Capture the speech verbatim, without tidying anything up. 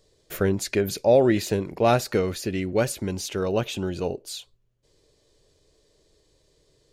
Reference gives all recent Glasgow City Westminster election results.